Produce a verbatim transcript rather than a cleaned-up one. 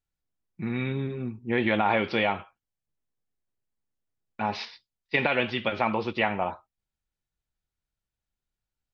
嗯，因为原来还有这样，那现代人基本上都是这样的啦。